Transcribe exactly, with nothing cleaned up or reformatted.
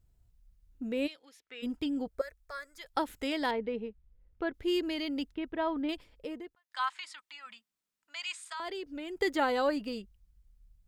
में उस पेंटिंग उप्पर पंज हफ्ते लाए दे हे, पर फ्ही मेरे निक्के भ्राऊ ने एह्दे पर काफी सु'ट्टी ओड़ी। मेरी सारी मेह्नत जाया होई गेई।